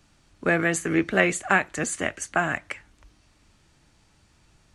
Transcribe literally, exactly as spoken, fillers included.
whereas the replaced actor steps back.